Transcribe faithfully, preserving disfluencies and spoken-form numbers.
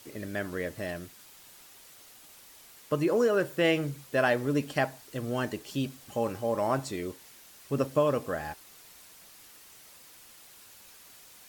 in memory of him. But the only other thing that I really kept and wanted to keep hold and hold on to was a photograph.